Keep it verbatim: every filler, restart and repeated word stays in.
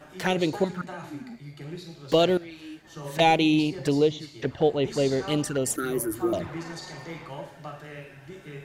kind of incorporate buttery, fatty, delicious Chipotle flavor into those thighs as well.